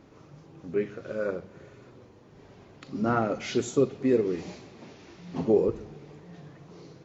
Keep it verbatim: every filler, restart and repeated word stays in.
на шестьсот первый год